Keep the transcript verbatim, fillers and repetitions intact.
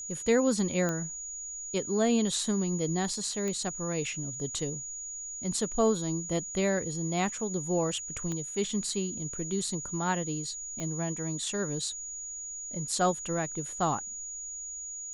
If there was an error, it lay in assuming the necessary separation of the two, and supposing that there is a natural divorce between efficiency in producing commodities and rendering service, and self-directive thought.